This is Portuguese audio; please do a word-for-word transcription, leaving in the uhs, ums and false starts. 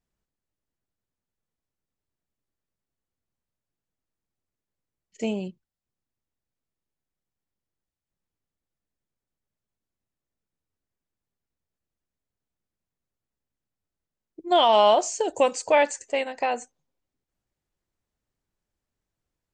Sim. Nossa, quantos quartos que tem na casa?